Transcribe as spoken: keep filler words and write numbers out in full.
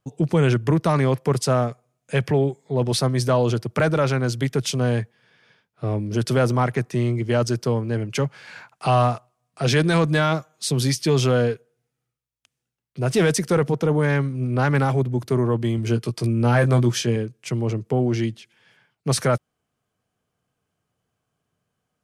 úplne, že brutálny odporca Apple, lebo sa mi zdalo, že to predražené, zbytočné, um, že to viac marketing, viac je to neviem čo. A až jedného dňa som zistil, že na tie veci, ktoré potrebujem, najmä na hudbu, ktorú robím, že toto najjednoduchšie, čo môžem použiť, no skrátka